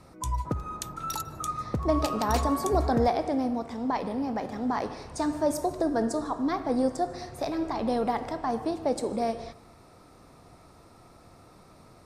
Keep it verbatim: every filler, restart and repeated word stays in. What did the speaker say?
Bên cạnh đó, trong suốt một tuần lễ từ ngày một tháng bảy đến ngày bảy tháng bảy, trang Facebook tư vấn du học Mát và YouTube sẽ đăng tải đều đặn các bài viết về chủ đề